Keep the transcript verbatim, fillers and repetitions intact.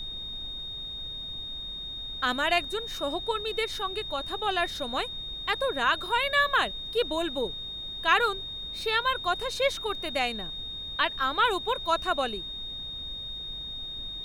আমার একজন সহকর্মীদের সঙ্গে কথা বলার সময় এত রাগ হয় না আমার কি বলবো, কারণ সে আমার কথা শেষ করতে দেয় না আর আমার ওপর কথা বলে।